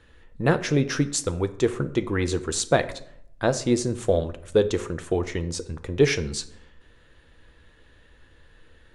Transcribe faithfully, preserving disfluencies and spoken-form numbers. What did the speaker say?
naturally treats them with different degrees of respect, as he is informed of their different fortunes and conditions.